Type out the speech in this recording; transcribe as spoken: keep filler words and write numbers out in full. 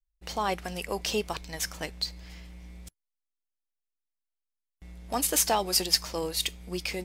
applied when the OK button is clicked. Once the style wizard is closed, we could